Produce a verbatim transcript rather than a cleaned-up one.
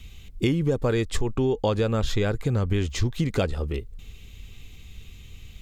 এই ব্যাপারে ছোট অজানা শেয়ার কেনা বেশ ঝুঁকির কাজ হবে।